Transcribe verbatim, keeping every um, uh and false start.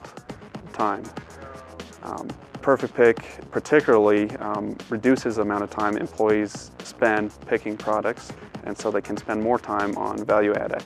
time. Um, Perfect Pick particularly um, reduces the amount of time employees spend picking products, and so they can spend more time on value-add activities.